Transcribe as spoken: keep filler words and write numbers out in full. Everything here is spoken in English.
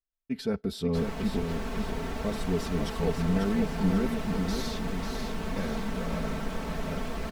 Week's episode, episode, episode us listeners called Merry Christmas.